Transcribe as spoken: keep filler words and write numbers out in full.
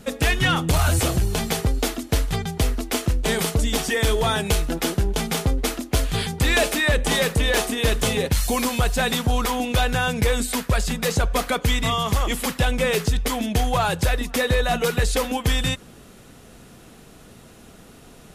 Kenya Waza F T J one Tie tie tie tie tie tie Kunu machali bulunga nange nsupa shidesha paka piri uh -huh. Ifutange chitumbuwa chali telela lolesho mubili